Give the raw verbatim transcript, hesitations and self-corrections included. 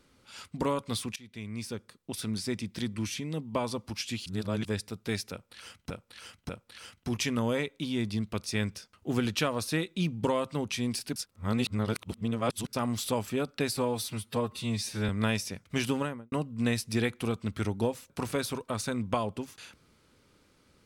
Броят на случаите е нисък – осемдесет и три души на база почти хиляда и двеста теста. Починал е и един пациент. Увеличава се и броят на учениците само в София. Те са осемстотин и седемнайсет. Междувременно днес директорът на Пирогов, професор Асен Балтов,